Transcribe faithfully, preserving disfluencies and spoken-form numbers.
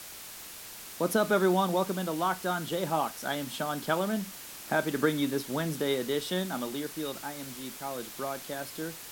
What's up, everyone? Welcome into Locked On Jayhawks. I am Sean Kellerman. Happy to bring you this Wednesday edition. I'm a Learfield I M G college broadcaster